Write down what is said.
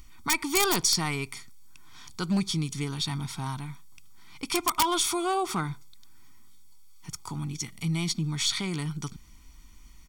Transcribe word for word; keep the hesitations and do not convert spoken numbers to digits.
Maar ik wil het, zei ik. Dat moet je niet willen, zei mijn vader. Ik heb er alles voor over. Het kon me niet, ineens niet meer schelen dat